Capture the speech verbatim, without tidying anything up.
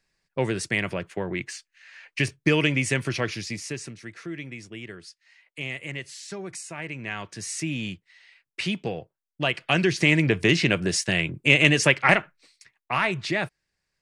over the span of like four weeks, just building these infrastructures, these systems, recruiting these leaders. And, and it's so exciting now to see people like understanding the vision of this thing. And, and it's like, I don't, I, Jeff,